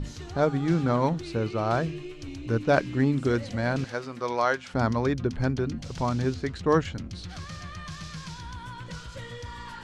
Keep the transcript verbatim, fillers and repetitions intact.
"Have you know," says I, "that that green goods man hasn't a large family dependent upon his extortions?"